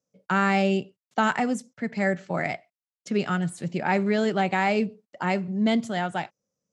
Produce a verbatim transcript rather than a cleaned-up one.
I thought I was prepared for it, to be honest with you. I really like, I, I mentally, I was like,